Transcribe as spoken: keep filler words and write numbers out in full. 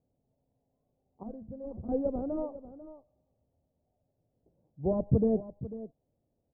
और इसलिए भाइयों बहनों वो अपने अपने